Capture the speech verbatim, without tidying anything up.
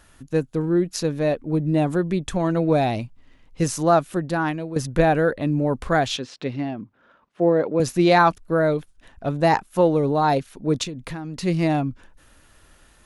that the roots of it would never be torn away. His love for Dinah was better and more precious to him, for it was the outgrowth of that fuller life which had come to him